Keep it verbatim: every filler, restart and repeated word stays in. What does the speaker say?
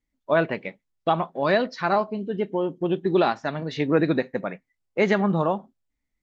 Oil থেকে। তো আমরা অয়েল ছাড়াও কিন্তু যে প্র- প্রযুক্তিগুলো আছে আমরা কিন্তু সেগুলো দিকেও দেখতে পারি। এই যেমন ধরো